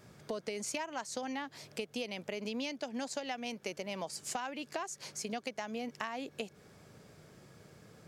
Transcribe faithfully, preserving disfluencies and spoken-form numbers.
Potenciar la zona que tiene emprendimientos, no solamente tenemos fábricas, sino que también hay